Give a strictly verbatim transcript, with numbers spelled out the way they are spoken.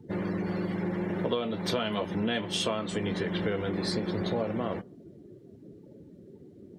Although in the time of the name of science we need to experiment these things and try them out.